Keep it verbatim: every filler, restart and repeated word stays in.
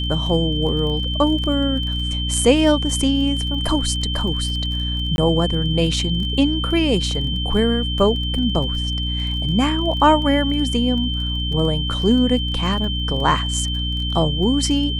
the whole world over, sailed the seas from coast to coast. No other nation in creation queerer folk can boast. And now our rare museum will include a cat of glass, a woozy